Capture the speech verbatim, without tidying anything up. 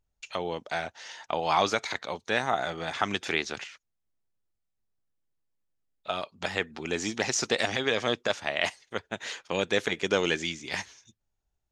او ابقى او عاوز اضحك او بتاع، أبقى حملة فريزر. اه بحبه لذيذ، بحسه تا- بحب الافلام التافهه يعني. فهو تافه كده ولذيذ يعني.